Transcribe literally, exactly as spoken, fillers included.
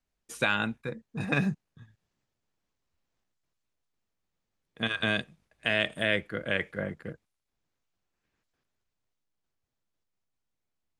Interessante. Eh, eh, eh, ecco, ecco, ecco.